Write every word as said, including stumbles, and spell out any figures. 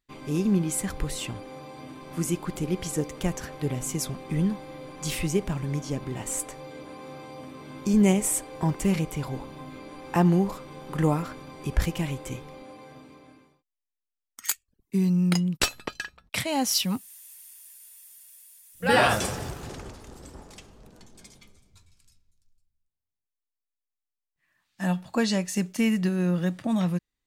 et Émilie Serpotion. Vous écoutez l'épisode quatre de la saison un, diffusé par le média Blast. Inès en terre hétéro. Amour, gloire et précarité. Une création Blast. Alors pourquoi j'ai accepté de répondre à votre